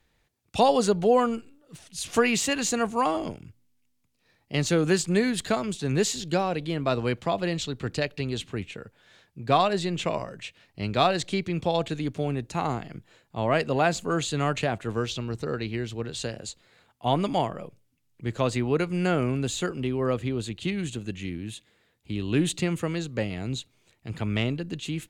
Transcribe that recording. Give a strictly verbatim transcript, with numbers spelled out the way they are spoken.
Paul was a born free citizen of Rome. And so this news comes, and this is God, again, by the way, providentially protecting his preacher. God is in charge, and God is keeping Paul to the appointed time. All right, the last verse in our chapter, verse number thirty, here's what it says. On the morrow, because he would have known the certainty whereof he was accused of the Jews, he loosed him from his bands and commanded the chief